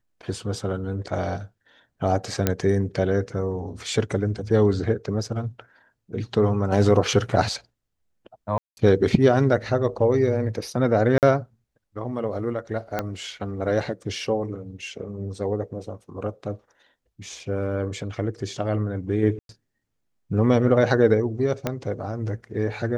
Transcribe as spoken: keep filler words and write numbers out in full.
بحيث مثلا ان انت لو قعدت سنتين تلاتة وفي الشركة اللي انت فيها وزهقت مثلا، قلت لهم انا عايز اروح شركة احسن، اه. فيبقى في عندك حاجة قوية يعني تستند عليها. اللي هم لو قالوا لك لا مش هنريحك في الشغل، مش هنزودك مثلا في المرتب، مش مش هنخليك تشتغل من البيت، ان هم يعملوا اي حاجة يضايقوك بيها، فانت يبقى عندك ايه حاجة